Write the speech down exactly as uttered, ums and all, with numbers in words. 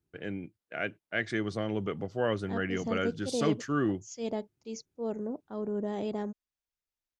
and I actually it was on a little bit before I was in A radio, but pesar it was de just so creer true. ser actriz porno, Aurora era